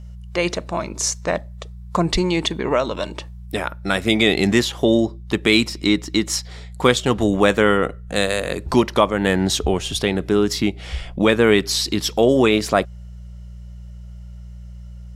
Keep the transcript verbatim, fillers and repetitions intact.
data points that continue to be relevant. Yeah, and I think in, in this whole debate, it, it's questionable whether uh, good governance or sustainability, whether it's it's always like